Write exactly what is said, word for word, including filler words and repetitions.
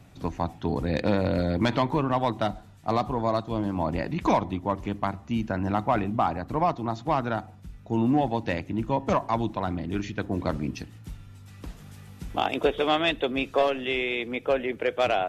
questo fattore. Eh, metto ancora una volta alla prova la tua memoria. Ricordi qualche partita nella quale il Bari ha trovato una squadra con un nuovo tecnico, però ha avuto la meglio, è riuscita comunque a vincere? Ma in questo momento mi cogli, mi cogli impreparato.